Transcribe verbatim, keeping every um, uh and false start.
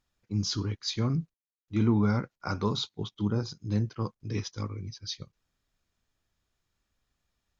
La insurrección dio lugar a dos posturas dentro de esta organización.